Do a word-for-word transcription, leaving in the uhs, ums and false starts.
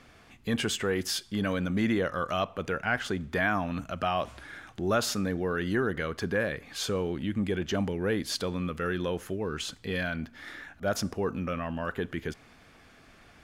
Interest rates, you know, in the media are up, but they're actually down about less than they were a year ago today. So you can get a jumbo rate still in the very low fours. And that's important in our market because